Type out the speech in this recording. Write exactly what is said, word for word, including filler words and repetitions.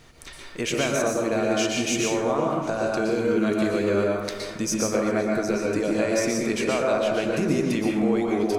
És Vance admirális is jól van, tehát ő örül neki, hogy a Discovery megközelíti a helyszínt, és ráadásul egy dilithium bolygót